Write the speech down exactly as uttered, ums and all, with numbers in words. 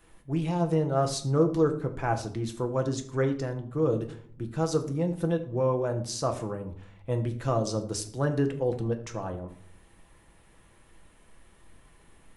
We have in us nobler capacities for what is great and good because of the infinite woe and suffering, and because of the splendid ultimate triumph.